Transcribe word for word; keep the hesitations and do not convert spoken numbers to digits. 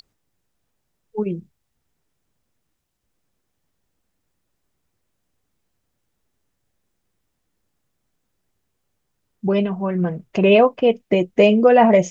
Uy, bueno, Holman, creo que te tengo la receta